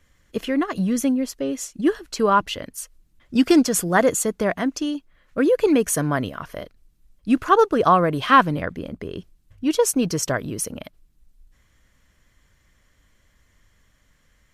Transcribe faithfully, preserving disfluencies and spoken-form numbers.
If you're not using your space, you have two options. You can just let it sit there empty, or you can make some money off it. You probably already have an Airbnb. You just need to start using it.